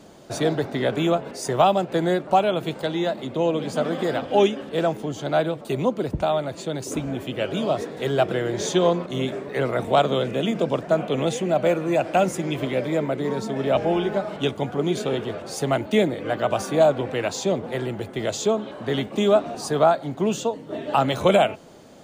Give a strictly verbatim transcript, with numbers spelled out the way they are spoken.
La Policía investigativa se va a mantener para la Fiscalía y todo lo que se requiera. Hoy eran funcionarios que no prestaban acciones significativas en la prevención y el resguardo del delito, por tanto no es una pérdida tan significativa en materia de seguridad pública, y el compromiso de que se mantiene la capacidad de operación en la investigación delictiva se va incluso a mejorar.